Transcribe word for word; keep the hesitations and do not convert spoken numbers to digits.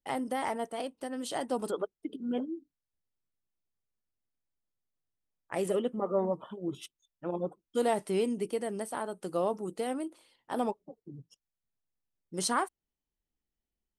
انا ده انا تعبت، انا مش قادره وما تقدرش تكملي. عايزه اقول لك ما جاوبتوش. لما طلع ترند كده الناس قاعده تجاوبه وتعمل. انا ما جاوبتوش. مش عارفه.